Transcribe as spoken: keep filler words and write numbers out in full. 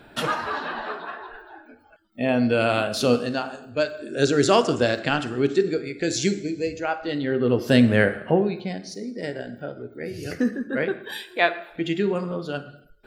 And uh, so, and I, but as a result of that controversy, which didn't go, because you, they dropped in your little thing there. Oh, you can't say that on public radio, right? Yep. Could you do one of those on